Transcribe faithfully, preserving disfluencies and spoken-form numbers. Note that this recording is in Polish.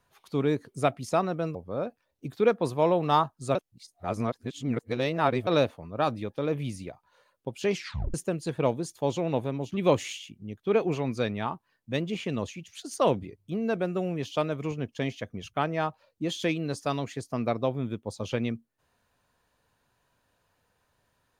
w których zapisane będą i które pozwolą na telefon, radio, telewizja. Po przejściu system cyfrowy stworzą nowe możliwości. Niektóre urządzenia będzie się nosić przy sobie, inne będą umieszczane w różnych częściach mieszkania, jeszcze inne staną się standardowym wyposażeniem